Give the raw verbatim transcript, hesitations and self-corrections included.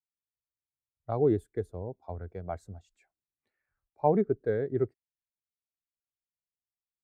라고 예수께서 바울에게 말씀하시죠. 바울이 그때 이렇게